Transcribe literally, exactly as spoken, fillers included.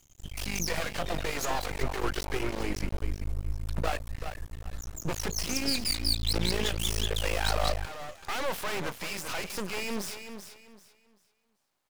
They had a couple days off. I think they were just being lazy. But the fatigue, the minutes, if they add up, I'm afraid that these types of games